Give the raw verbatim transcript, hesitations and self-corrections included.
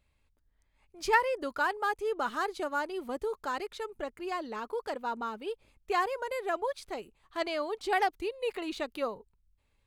જ્યારે દુકાનમાંથી બહાર જવાની વધુ કાર્યક્ષમ પ્રક્રિયા લાગુ કરવામાં આવી ત્યારે મને રમૂજ થઈ અને હું ઝડપથી નીકળી શક્યો.